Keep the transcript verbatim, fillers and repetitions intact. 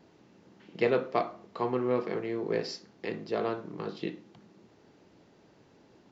Gallop Park Commonwealth Avenue West and Jalan Masjid